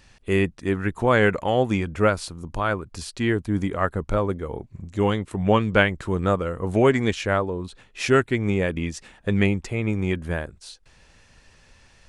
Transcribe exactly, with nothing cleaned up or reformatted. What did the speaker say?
It, it required all the address of the pilot to steer through the archipelago, going from one bank to another, avoiding the shallows, shirking the eddies, and maintaining the advance.